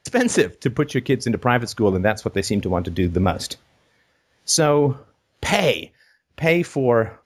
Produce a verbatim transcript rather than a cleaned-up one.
expensive to put your kids into private school, and that's what they seem to want to do the most. So pay. Pay for